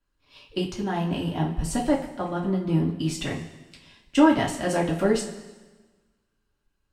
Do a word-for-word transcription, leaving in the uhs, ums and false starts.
eight to nine a m Pacific, eleven to noon Eastern. Join us as our diverse